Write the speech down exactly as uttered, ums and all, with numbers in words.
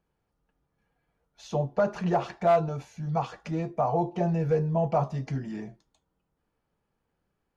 Son patriarcat ne fut marqué par aucun événement particulier.